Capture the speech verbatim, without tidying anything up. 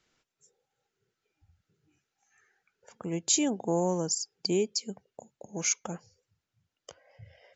включи голос дети кукушка